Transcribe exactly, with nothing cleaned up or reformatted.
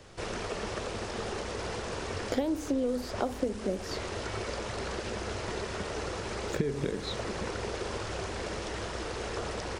Grenzenlos auf Fehlplex. Fehlplex.